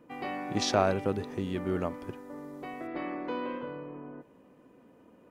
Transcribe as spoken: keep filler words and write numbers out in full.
i skjæret fra de høye buelamper.